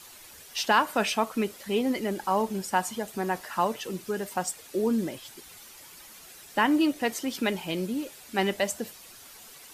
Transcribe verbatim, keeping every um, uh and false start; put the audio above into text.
Starr vor Schock mit Tränen in den Augen saß ich auf meiner Couch und wurde fast ohnmächtig. Dann ging plötzlich mein Handy, meine beste